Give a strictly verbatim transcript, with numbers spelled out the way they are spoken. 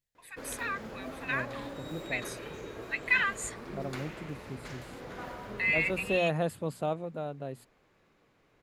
Foi de saco. Eu falei, ah, não, eu penso lá em casa. Cara, muito difícil isso. Mas É, você é responsável da, da